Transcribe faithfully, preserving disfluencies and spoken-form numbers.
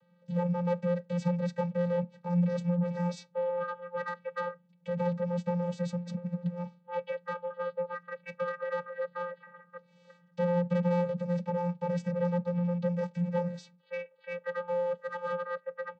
Llama la puerta, se descampera, con las movidas. Todos como estamos, se sensibilidad. Todo preparado, todo esperado para este verano con un montón de actividades.